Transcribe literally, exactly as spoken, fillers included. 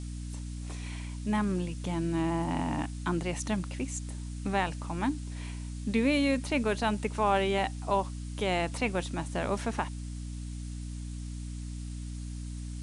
Nämligen eh, André Strömqvist. Välkommen. Du är ju trädgårdsantikvarie och eh, trädgårdsmästare och författare.